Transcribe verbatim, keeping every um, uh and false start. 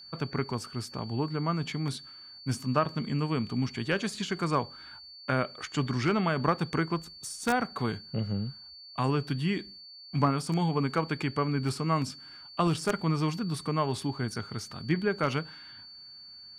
приклад з Христа було для мене чимось нестандартним і новим, тому що я частіше казав, що дружина має брати приклад з церкви, угу. але тоді в мене самого виникав такий певний дисонанс. Але ж церква не завжди досконало слухається Христа. Біблія каже,